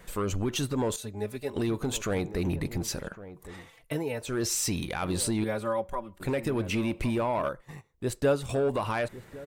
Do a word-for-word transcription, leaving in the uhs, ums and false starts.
First, which is the most significant legal constraint they need to consider? And the answer is C. Obviously, you guys are all probably connected with G D P R. This does hold the highest